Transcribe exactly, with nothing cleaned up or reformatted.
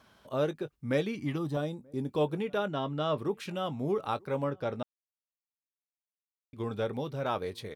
અર્ક મેલિઈડોઝાઇન ઇનકોગ્નિટા નામના વૃક્ષના મૂળ આક્રમણ કરનાર ગુણધર્મો ધરાવે છે.